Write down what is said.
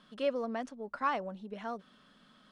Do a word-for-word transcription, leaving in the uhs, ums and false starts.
He gave a lamentable cry when he beheld